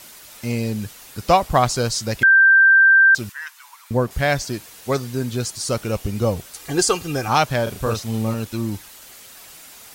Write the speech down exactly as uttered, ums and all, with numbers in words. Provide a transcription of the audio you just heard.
and the thought process that can work past it rather than just to suck it up and go. And it's something that I've had to personally learn through